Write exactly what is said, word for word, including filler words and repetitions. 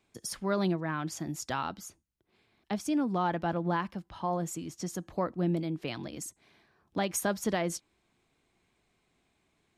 swirling around since Dobbs. I've seen a lot about a lack of policies to support women and families, like subsidized